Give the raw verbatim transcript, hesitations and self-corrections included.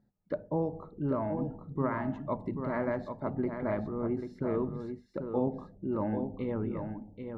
The Oak Lawn branch of the Dallas Public Library serves the Oak Lawn area.